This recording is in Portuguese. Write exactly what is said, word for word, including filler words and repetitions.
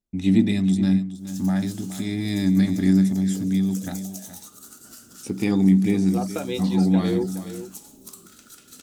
dividendos, né? Mais do que na empresa que vai subir e lucrar. Você tem alguma empresa? Exatamente isso, Alguma. cara. Eu,